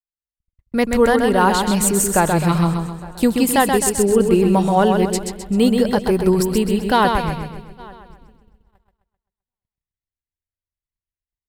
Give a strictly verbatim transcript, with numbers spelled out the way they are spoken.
ਮੈਂ ਥੋੜ੍ਹਾ ਨਿਰਾਸ਼ ਮਹਿਸੂਸ ਕਰ ਰਿਹਾ ਹਾਂ ਕਿਉਂਕਿ ਸਾਡੇ ਸਟੋਰ ਦੇ ਮਾਹੌਲ ਵਿੱਚ ਨਿੱਘ ਅਤੇ ਦੋਸਤੀ ਦੀ ਘਾਟ ਹੈ।